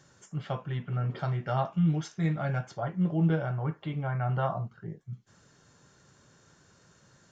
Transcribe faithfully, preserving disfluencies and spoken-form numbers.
Die letzten verbliebenen Kandidaten mussten in einer zweiten Runde erneut gegeneinander antreten.